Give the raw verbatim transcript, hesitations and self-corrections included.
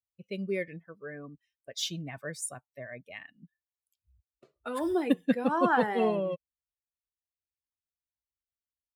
anything weird in her room, but she never slept there again. Oh my God.